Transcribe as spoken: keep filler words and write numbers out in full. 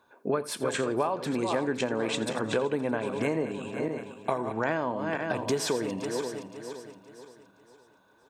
What's what's really wild to me is younger generations are building an identity around a disorientation.